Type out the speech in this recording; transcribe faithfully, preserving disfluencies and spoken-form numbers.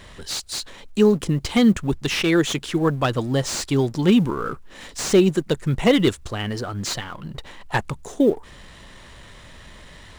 ill content with the share secured by the less skilled laborer, say that the competitive plan is unsound at the core.